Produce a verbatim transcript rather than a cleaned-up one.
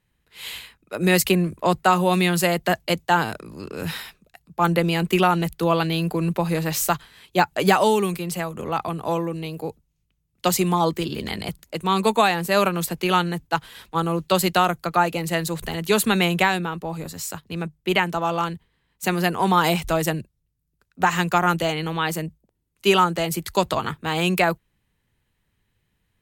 Myöskin ottaa huomioon se, että, että pandemian tilanne tuolla niin kuin pohjoisessa ja, ja Oulunkin seudulla on ollut niin kuin tosi maltillinen. Et, et mä oon koko ajan seurannut sitä tilannetta. Mä oon ollut tosi tarkka kaiken sen suhteen, että jos mä menen käymään pohjoisessa, niin mä pidän tavallaan semmoisen omaehtoisen, vähän karanteeninomaisen tilanteen sit kotona. Mä en käy